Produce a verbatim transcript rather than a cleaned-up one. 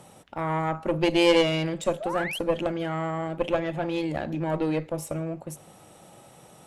a provvedere in un certo senso per la mia, per la mia famiglia, di modo che possano comunque